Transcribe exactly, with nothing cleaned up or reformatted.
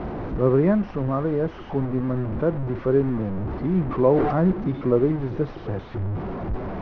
La variant somali és condimentat diferentment i inclou all i clavells d'espècia.